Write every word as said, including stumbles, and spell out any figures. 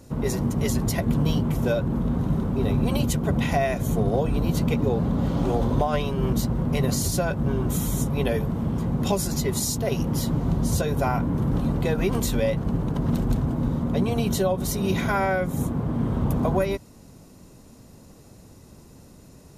is a, is a technique that, you know, you need to prepare for. You need to get your your mind in a certain, you know, positive state so that you go into it, and you need to obviously have a way of